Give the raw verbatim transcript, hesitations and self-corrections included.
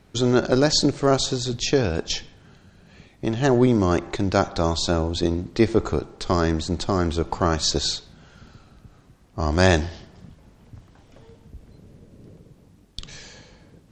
And a lesson for us as a church in how we might conduct ourselves in difficult times and times of crisis. Amen.